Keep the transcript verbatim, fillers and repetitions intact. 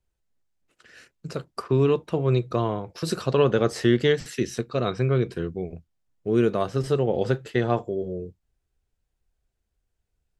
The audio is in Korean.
진짜 그렇다 보니까 굳이 가더라도 내가 즐길 수 있을까라는 생각이 들고 오히려 나 스스로가 어색해하고